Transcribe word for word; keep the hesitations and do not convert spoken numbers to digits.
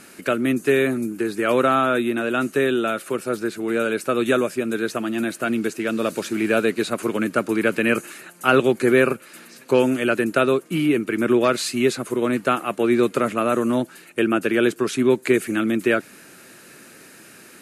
Radicalmente, desde ahora y en adelante, las fuerzas de seguridad del Estado ya lo hacían desde esta mañana, están investigando la posibilidad de que esa furgoneta pudiera tener algo que ver con el atentado y, en primer lugar, si esa furgoneta ha podido trasladar o no el material explosivo que finalmente ha...